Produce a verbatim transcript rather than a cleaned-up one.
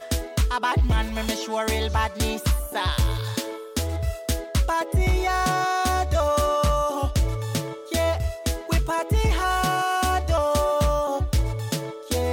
A bad man, me me show real badness. Party hard, oh. Yeah, we party hard.